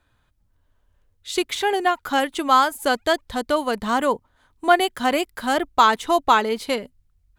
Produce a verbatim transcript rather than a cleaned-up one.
શિક્ષણના ખર્ચમાં સતત થતો વધારો મને ખરેખર પાછો પાડે છે.